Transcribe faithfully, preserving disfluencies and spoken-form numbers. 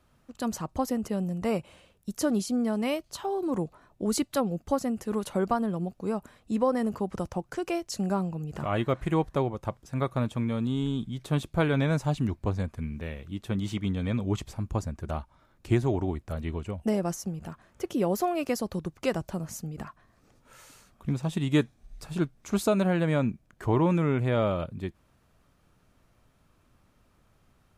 육 점 사 퍼센트였는데 이천이십 년에 처음으로 오십 점 오 퍼센트로 절반을 넘었고요. 이번에는 그것보다 더 크게 증가한 겁니다. 아이가 필요 없다고 생각하는 청년이 이천십팔 년에는 사십육 퍼센트인데 이천이십이 년에는 오십삼 퍼센트다. 계속 오르고 있다 이거죠? 네, 맞습니다. 특히 여성에게서 더 높게 나타났습니다. 그럼 사실 이게 사실 출산을 하려면 결혼을 해야 이제